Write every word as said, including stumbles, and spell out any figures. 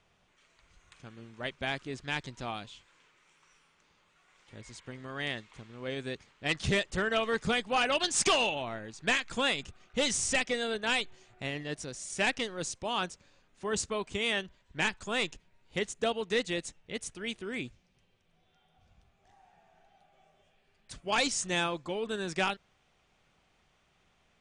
Coming right back is McIntosh. Tries to spring Moran, coming away with it. And turnover, Klink wide open, scores! Matt Klink, his second of the night. And it's a second response for Spokane. Matt Klink hits double digits. It's three three. Twice now, Golden has gotten